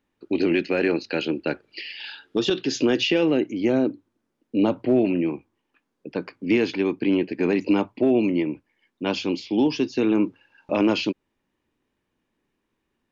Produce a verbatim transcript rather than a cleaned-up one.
удовлетворен, скажем так. Но все-таки сначала я напомню, так вежливо принято говорить, напомним нашим слушателям о нашем